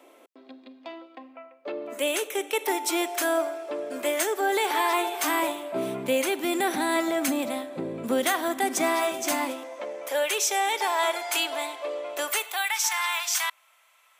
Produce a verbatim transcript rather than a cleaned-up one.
देख के तुझको दिल बोले हाय हाय, तेरे बिना हाल मेरा बुरा होता जाए जाए। थोड़ी शरारती मैं, तू भी थोड़ा शाय शाय।